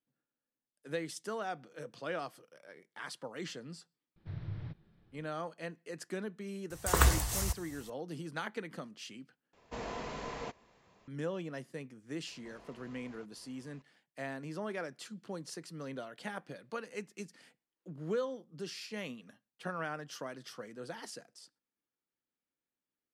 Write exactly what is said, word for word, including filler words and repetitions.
They still have playoff aspirations, you know, and it's going to be the fact that he's twenty-three years old. He's not going to come cheap. Million, I think, this year for the remainder of the season, and he's only got a two point six million dollars cap hit. But it's it's will Duchene turn around and try to trade those assets?